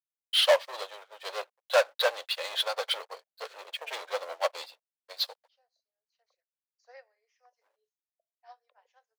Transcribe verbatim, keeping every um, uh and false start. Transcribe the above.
少数的就是说觉得占占你便宜是他的智慧，这确实有这样的文化背景，没错。确实确实，所以我一说这个例子，然后你马上就